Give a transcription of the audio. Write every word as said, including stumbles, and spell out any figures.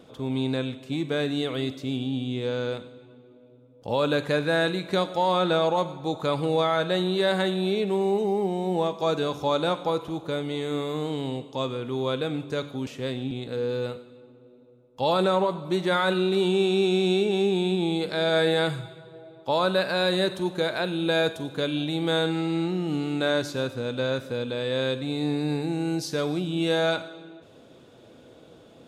من الكبر عتيا قال كذلك قال ربك هو علي هين وقد خلقتك من قبل ولم تك شيئا قال رب اجعل لي آية قال آيتك ألا تكلم الناس ثلاث ليال سويا